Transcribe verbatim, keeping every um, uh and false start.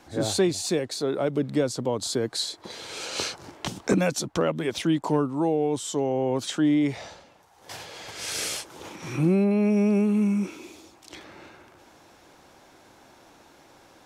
Yeah. Just say six. I would guess about six. And that's a, probably a three chord roll, so three. Hmm.